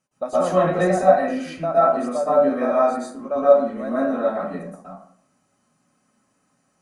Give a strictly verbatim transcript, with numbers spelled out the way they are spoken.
La sua impresa è riuscita e lo stadio verrà ristrutturato diminuendo la capienza.